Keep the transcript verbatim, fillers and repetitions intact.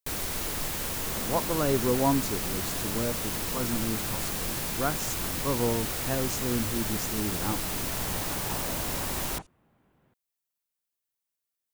What the labourer wanted was to work as pleasantly as possible, rest and above all, carelessly and heedlessly without